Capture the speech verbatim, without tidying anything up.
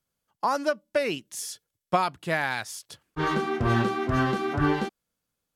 on the Bates Bobcast.